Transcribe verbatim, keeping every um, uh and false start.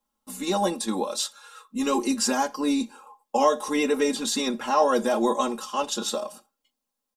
revealing to us, you know, exactly our creative agency and power that we're unconscious of.